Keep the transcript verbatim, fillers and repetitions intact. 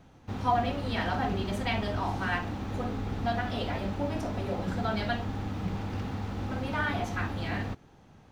พอมันไม่มีอ่ะแล้วแบบอยู่ดีนักแสดงเดินออกมาคนแล้วนางเอกอ่ะยังพูดไม่จบประโยคคือตอนนี้มันมันไม่ได้อ่ะฉากเนี้ย